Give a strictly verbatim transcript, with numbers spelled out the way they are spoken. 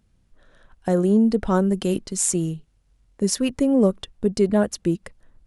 I leaned upon the gate to see. The sweet thing looked, but did not speak.